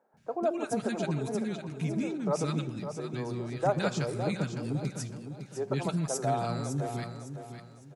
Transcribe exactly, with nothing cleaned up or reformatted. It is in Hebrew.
תראו לעצמכם שאתם רוצים להיות פקידים במשרד הבריאות, באיזו יחידה שאחראית על בריאות הציבור, ויש לכם השכלה מובנת.